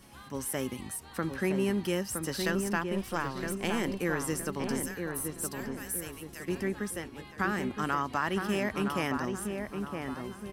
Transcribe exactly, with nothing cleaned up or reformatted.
savings from premium gifts to show-stopping flowers and irresistible desserts. Irresistible desserts. thirty-three percent with Prime on all body care and candles.